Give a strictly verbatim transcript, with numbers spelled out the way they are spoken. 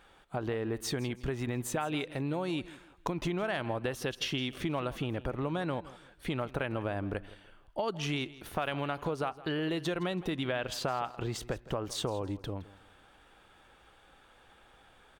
alle elezioni presidenziali e noi continueremo ad esserci fino alla fine, perlomeno fino al tre novembre. Oggi faremo una cosa leggermente diversa rispetto al solito.